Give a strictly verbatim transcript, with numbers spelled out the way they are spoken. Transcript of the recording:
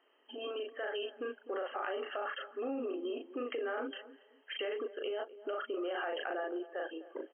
Die Nizariten oder vereinfacht Mu'miniten genannt, stellten zuerst noch die Mehrheit aller Nizariten.